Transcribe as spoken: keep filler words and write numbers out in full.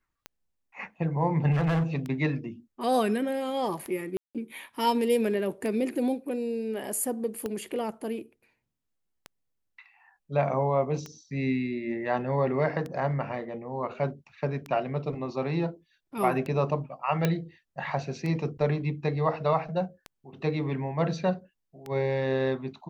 المهم ان انا انفد بجلدي. اه ان انا اقف يعني. هعمل ايه؟ ما انا لو كملت ممكن اسبب في مشكلة على الطريق. لا هو بس يعني هو الواحد اهم حاجه ان هو خد خد التعليمات النظريه، بعد اه. كده طبق عملي. حساسيه الطريق دي بتجي واحده واحده، وبتجي بالممارسه، وبتكون